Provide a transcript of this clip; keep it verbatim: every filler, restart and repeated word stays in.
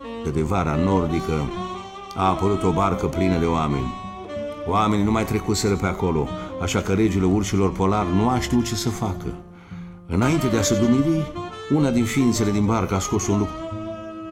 că de vara nordică a apărut o barcă plină de oameni. Oamenii nu mai trecuseră pe acolo, așa că regele urșilor polari nu a știut ce să facă. Înainte de a se dumili, una din ființele din barcă a scos un lucru